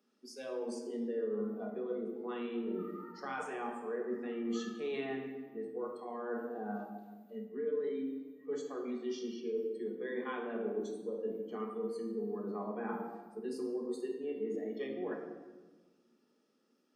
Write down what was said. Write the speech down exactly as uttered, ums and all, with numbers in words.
themselves in their ability of playing and tries out for everything she can, has worked hard, uh, and really pushed her musicianship to a very high level, which is what the John Phillips Sousa Award is all about. So this award recipient is A J Moore.